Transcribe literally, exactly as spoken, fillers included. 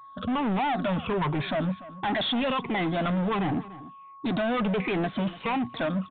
att många av de frågor som engagerat mig genom åren idag befinner sig i centrum